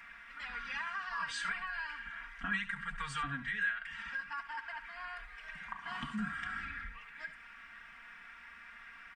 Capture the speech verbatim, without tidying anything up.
There, yeah. Oh, sweet. Yeah. Oh, you can put those on and do that.